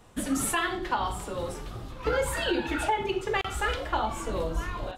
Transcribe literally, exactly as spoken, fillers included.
Some sandcastles. Can I see you pretending to make sandcastles?